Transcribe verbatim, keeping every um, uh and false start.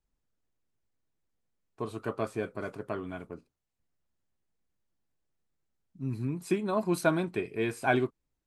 por su capacidad para trepar un árbol. Ujú, sí, no, justamente, es algo.